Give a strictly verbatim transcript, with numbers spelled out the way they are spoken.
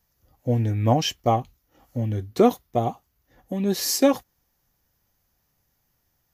On ne mange pas, on ne dort pas, on ne sort